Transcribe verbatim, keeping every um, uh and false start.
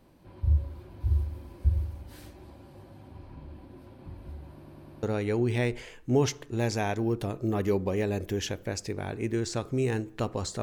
Zalaegerszeg most lezárult a nagyobb, a jelentősebb fesztivál időszak. Milyen tapasztalat